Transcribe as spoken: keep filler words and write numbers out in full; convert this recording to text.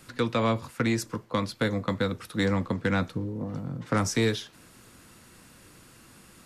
Porque ele estava a referir-se porque quando se pega um campeão português num campeonato uh, francês,